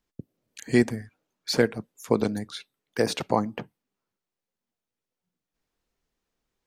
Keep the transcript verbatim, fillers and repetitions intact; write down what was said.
Hey there, set up for the next test point.